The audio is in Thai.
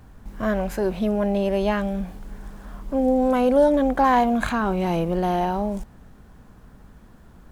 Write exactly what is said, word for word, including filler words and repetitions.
อ่านหนังสือพิมพ์วันนี้หรือยังทำไมเรื่องนั้นกลายเป็นข่าวใหญ่ไปแล้ว